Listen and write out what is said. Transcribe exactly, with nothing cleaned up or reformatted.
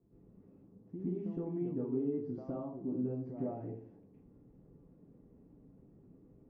please show me the way to South Woodlands Drive